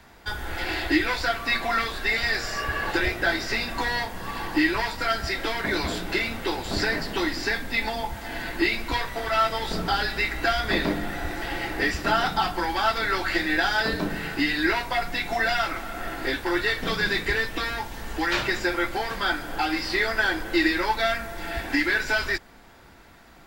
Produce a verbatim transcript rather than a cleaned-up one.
Y los artículos diez, treinta y cinco y los transitorios quinto, sexto y séptimo incorporados al dictamen. Está aprobado en lo general y en lo particular el proyecto de decreto por el que se reforman, adicionan y derogan diversas disposiciones